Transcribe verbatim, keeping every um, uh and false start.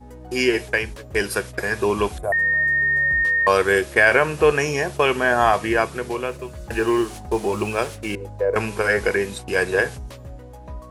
ही एक टाइम पे खेल सकते हैं, दो लोग साथ। और कैरम तो नहीं है, पर मैं हाँ अभी आपने बोला तो मैं जरूर उसको बोलूँगा कि कैरम का एक अरेंज किया जाए।